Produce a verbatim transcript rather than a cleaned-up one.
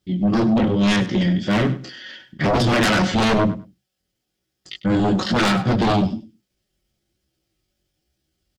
مدمر وقت يعني فاهم؟ كنت بتفرج على افلام، كنت بلعب بدل،